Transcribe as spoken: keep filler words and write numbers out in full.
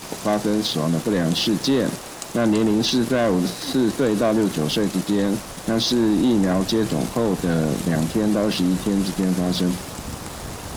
发生死亡的不良事件。那年龄是在五十四岁到六十九岁之间，那是疫苗接种后的两天到二十一天之间发生。